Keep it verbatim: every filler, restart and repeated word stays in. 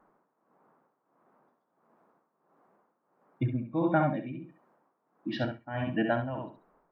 If we go down a bit, we shall find the download.